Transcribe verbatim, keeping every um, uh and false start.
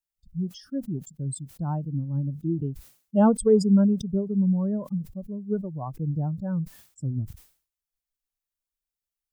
to pay tribute to those who've died in the line of duty. Now it's raising money to build a memorial on the Pueblo Riverwalk in downtown. So look,